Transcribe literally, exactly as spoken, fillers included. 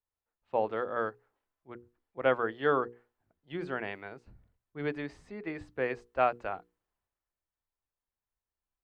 folder, or would whatever your username is, we would do cd space dot dot.